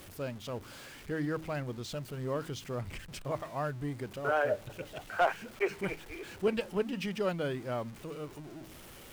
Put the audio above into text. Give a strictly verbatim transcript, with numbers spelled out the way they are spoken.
thing. So here you're playing with the symphony orchestra guitar, R and B guitar. Right. when did when did you join the? Um,